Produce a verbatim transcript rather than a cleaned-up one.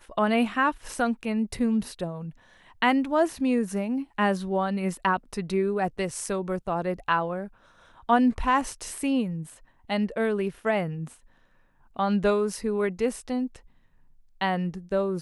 on a half-sunken tombstone, and was musing, as one is apt to do at this sober-thoughted hour, on past scenes and early friends, on those who were distant and those